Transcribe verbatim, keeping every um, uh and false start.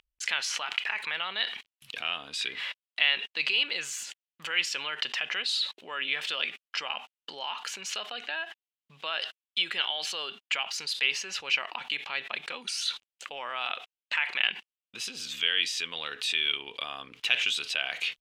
it's kind of slapped Pac-Man on it. Ah, I see. And the game is very similar to Tetris, where you have to like drop blocks and stuff like that, but you can also drop some spaces which are occupied by ghosts or uh, Pac-Man. This is very similar to um, Tetris Attack,